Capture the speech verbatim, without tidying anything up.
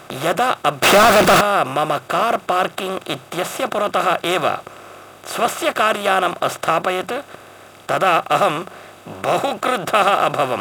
यदा अभ्यागतः मम car parking इत्यस्य पुरतः एव स्वस्य कार्यानम् अस्थापयत् तदा अहं बहु क्रुद्धः अभवम्।